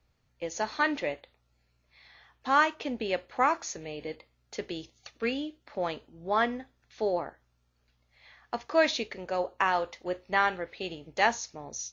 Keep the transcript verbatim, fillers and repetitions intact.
is one hundred. Pi can be approximated to be three point one four. Of course, you can go out with non-repeating decimals